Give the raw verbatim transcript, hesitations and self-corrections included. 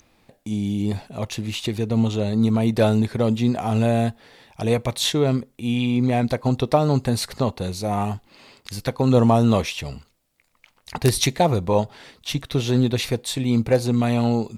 I oczywiście wiadomo, że nie ma idealnych rodzin, ale, ale ja patrzyłem i miałem taką totalną tęsknotę za, za taką normalnością. To jest ciekawe, bo ci, którzy nie doświadczyli imprezy, mają